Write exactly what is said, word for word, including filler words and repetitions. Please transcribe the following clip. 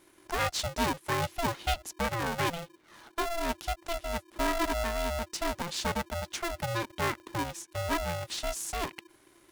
Glad she did, for I feel heaps better already. Only I keep thinking of poor little Marie Matilda shut up in the trunk in that dark place, and wondering if she's sick.